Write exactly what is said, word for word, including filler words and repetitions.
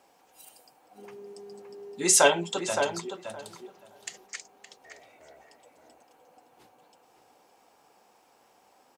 Devi stare molto attento, stare molto attento.